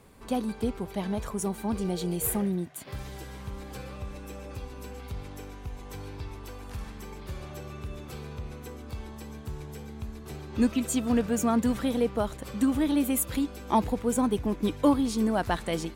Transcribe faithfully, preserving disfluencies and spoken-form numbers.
Qualité pour permettre aux enfants d'imaginer sans limite. Nous cultivons le besoin d'ouvrir les portes, d'ouvrir les esprits en proposant des contenus originaux à partager.